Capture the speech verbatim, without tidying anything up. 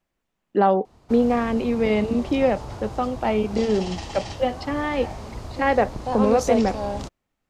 เรามีงานอิเวนท์ที่แบบจะต้องไปดื่มกับเพื่อนใช่ใช่แบบสมมุติว่า That เป็น almost แบบ like a